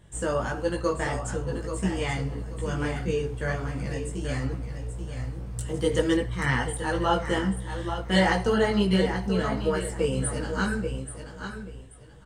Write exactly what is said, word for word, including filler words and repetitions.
So I'm going to go back so to the T N, one of my creative journaling and a T N. I did them in the past. I love them, but I thought I needed, you know, more space. And I'm